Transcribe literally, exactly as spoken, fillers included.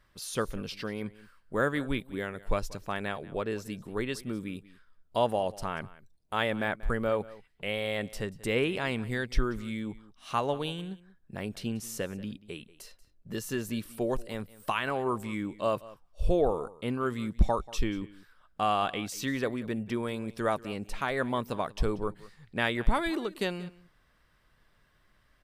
surfing the stream, where every week we are on a quest to find out what is the greatest movie of all time. I am Matt Primo, and today I am here to review Halloween nineteen seventy-eight. This is the fourth and final review of Horror in Review Part two, uh, a series that we've been doing throughout the entire month of October. Now, you're probably looking...